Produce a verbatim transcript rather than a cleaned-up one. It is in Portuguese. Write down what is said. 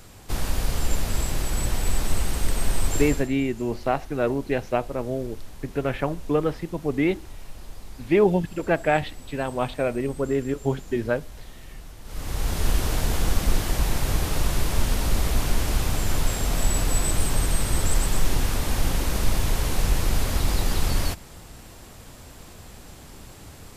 Três ali do Sasuke, Naruto e a Sakura vão tentando achar um plano assim pra poder ver o rosto do Kakashi, tirar a máscara dele pra poder ver o rosto dele, sabe?